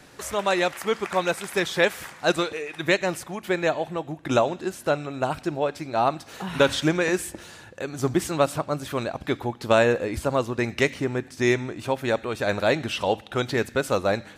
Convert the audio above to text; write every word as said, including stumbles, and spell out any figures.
Nochmal, ihr habt es mitbekommen, das ist der Chef. Also äh, wäre ganz gut, wenn der auch noch gut gelaunt ist, dann nach dem heutigen Abend. Und das Schlimme ist, ähm, so ein bisschen was hat man sich von abgeguckt, weil äh, ich sag mal so, den Gag hier mit dem, ich hoffe, ihr habt euch einen reingeschraubt, könnte jetzt besser sein.